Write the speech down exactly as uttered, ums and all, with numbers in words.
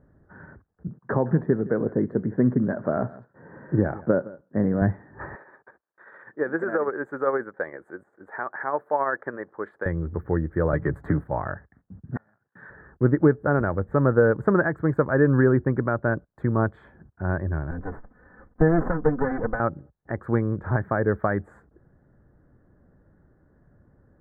cognitive ability to be thinking that fast. Yeah. But anyway. Yeah, this is always, this is always the thing. It's, it's, it's how how far can they push things before you feel like it's too far? With with I don't know, with some of the some of the X-Wing stuff, I didn't really think about that too much. Uh, you know, and I just there is something great about X-Wing TIE fighter fights